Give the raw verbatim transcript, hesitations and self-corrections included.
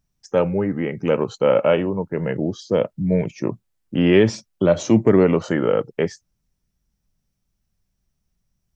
Está muy bien, claro está. Hay uno que me gusta mucho y es la super velocidad. Es